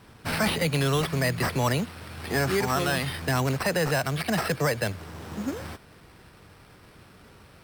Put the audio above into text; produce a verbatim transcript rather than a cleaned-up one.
Fresh egg noodles we made this morning. Beautiful, Beautiful. aren't they? Now I'm going to take those out and I'm just going to separate them. Mm-hmm.